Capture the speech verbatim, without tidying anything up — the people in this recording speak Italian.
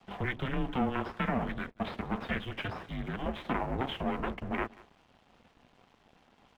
fu ritenuto un asteroide. Osservazioni successive mostrarono la sua natura.